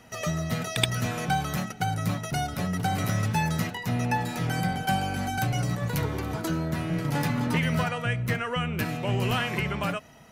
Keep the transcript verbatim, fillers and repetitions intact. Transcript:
Heaving by the lake in a running bowline, heaving by the